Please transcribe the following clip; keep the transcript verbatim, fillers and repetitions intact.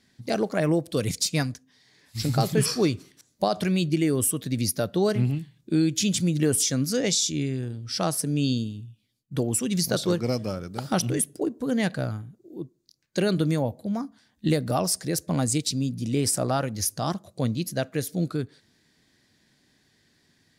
Iar lucrai la opt ore, eficient. Și în cazul îi spui patru mii de lei o sută de vizitatori, uh-huh. cinci mii de lei o sută cincizeci, șase mii două sute de vizitatori. O gradare, da? Da, și tu îi spui până ca trendul meu acum, legal, să cresc până la zece mii de lei salariu de start cu condiții, dar presupun că